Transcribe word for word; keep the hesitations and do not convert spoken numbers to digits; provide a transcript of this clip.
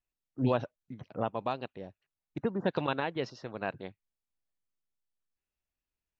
luas, lama banget ya. Itu bisa kemana aja sih sebenarnya?